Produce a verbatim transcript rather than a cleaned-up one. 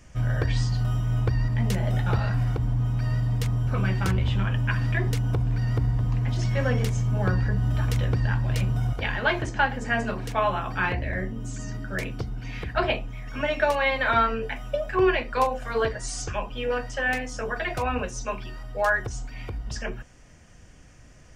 first and then uh, put my foundation on after. I just feel like it's more productive that way. Yeah, I like this palette because it has no fallout either. It's great. Okay, I'm gonna go in, um, I think I'm gonna go for like a smoky look today. So we're gonna go in with Smoky Quartz. I'm just gonna put